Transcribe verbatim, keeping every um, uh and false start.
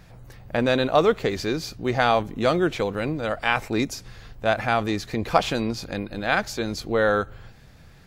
And then in other cases, we have younger children that are athletes that have these concussions and, and accidents where